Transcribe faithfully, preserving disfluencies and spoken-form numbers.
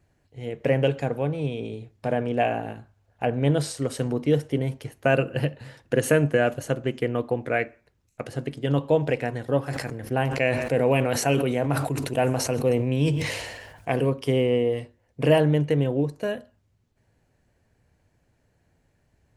Eh, prendo el carbón y para mí la, al menos los embutidos tienen que estar presentes, a pesar de que no compra, a pesar de que yo no compre carnes rojas, carnes blancas, pero bueno, es algo ya más cultural, más algo de mí, algo que realmente me gusta.